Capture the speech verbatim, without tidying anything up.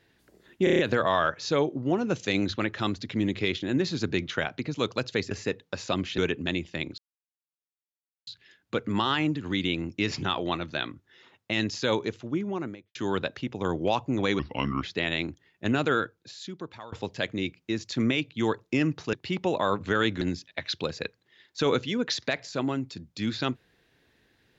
Yeah, yeah, there are. So one of the things when it comes to communication, and this is a big trap, because look, let's face it, assumption good at many things. But mind reading is not one of them. And so if we want to make sure that people are walking away with understanding, another super powerful technique is to make your implicit, people are very good explicit. So if you expect someone to do something